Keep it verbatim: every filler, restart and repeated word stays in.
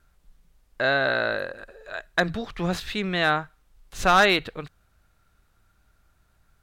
Äh, ein Buch, du hast viel mehr Zeit und